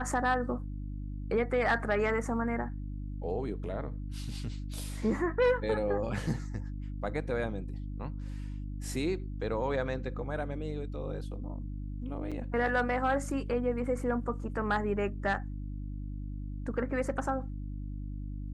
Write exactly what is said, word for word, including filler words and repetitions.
pasar algo. ¿Ella te atraía de esa manera? Obvio, claro. Pero, ¿para qué te voy a mentir, no? Sí, pero obviamente como era mi amigo y todo eso, no, no veía. Pero a lo mejor si ella hubiese sido un poquito más directa, ¿tú crees que hubiese pasado?